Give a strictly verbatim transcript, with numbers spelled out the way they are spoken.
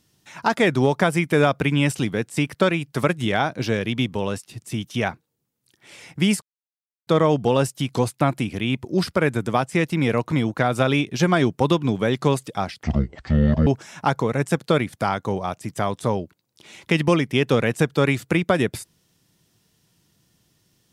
Aké dôkazy teda priniesli vedci, ktorí tvrdia, že ryby bolesť cítia? Výskum ktorou bolesti kostnatých rýb už pred dvadsiatimi rokmi ukázali, že majú podobnú veľkosť a štruktúru ako receptory vtákov a cicavcov. Keď boli tieto receptory v prípade psov